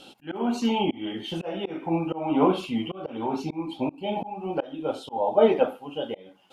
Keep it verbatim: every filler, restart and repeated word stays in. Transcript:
流星雨是在夜空中有许多的流星从天空中的一个所谓的辐射点